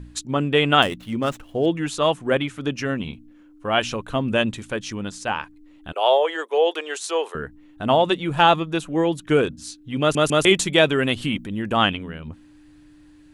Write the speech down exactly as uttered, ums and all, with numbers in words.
Next Monday night you must hold yourself ready for the journey, for I shall come then to fetch you in a sack, and all your gold and your silver, and all that you have of this world's goods, you must, must, must lay together in a heap in your dining room.